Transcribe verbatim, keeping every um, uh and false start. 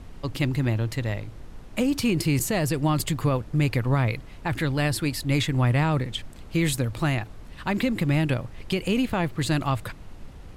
Kim Comando today. A T and T says it wants to, quote, make it right after last week's nationwide outage. Here's their plan. I'm Kim Comando. Get eighty-five percent off